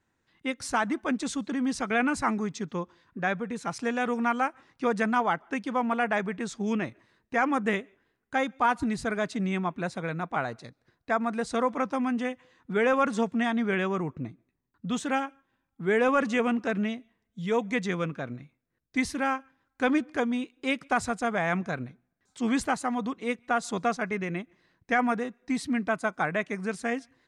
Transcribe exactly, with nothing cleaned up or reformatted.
एक साधी पंचसूत्री मी सगळ्यांना सांगू इच्छितो, डायबिटीस असलेल्या रुग्णाला किंवा ज्यांना वाटतं की बा मला डायबिटीस होऊ नये, त्यामध्ये काही पाच निसर्गाचे नियम आपल्या सगळ्यांना पाळायचे आहेत. त्यामधले सर्वप्रथम म्हणजे वेळेवर झोपणे आणि वेळेवर उठणे. दुसरा, वेळेवर जेवण करणे, योग्य जेवण करणे. तिसरा, कमीत कमी एक तासाचा व्यायाम करणे. चोवीस तासामधून एक तास स्वतःसाठी देणे. त्यामध्ये तीस मिनिटाचा कार्डियाक एक्झरसाइज,